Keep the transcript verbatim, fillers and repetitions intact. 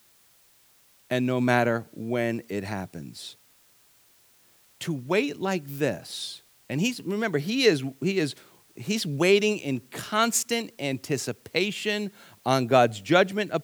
and no matter when it happens. To wait like this, and he's, remember, he is, he is, he's waiting in constant anticipation on God's judgment